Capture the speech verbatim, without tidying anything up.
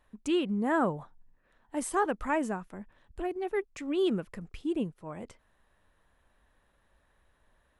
Indeed, no. I saw the prize offer, but I'd never dream of competing for it.